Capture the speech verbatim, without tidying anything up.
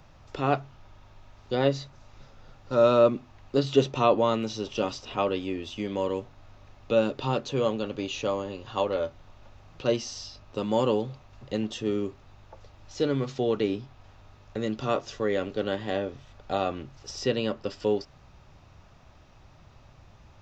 part, guys. Um, this is just part one. This is just how to use UModel. But part two, I'm going to be showing how to place the model into Cinema four D. And then part three, I'm going to have um, setting up the full